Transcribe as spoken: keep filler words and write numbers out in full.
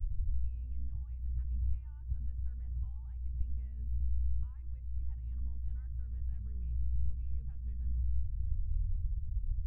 and noise and happy chaos of this service, all I can think is, I wish we had animals in our service every week. Looking at you, Pastor Jason.